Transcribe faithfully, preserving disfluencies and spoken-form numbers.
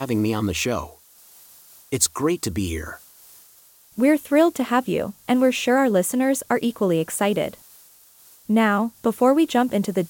having me on the show. It's great to be here. We're thrilled to have you, and we're sure our listeners are equally excited. Now, before we jump into the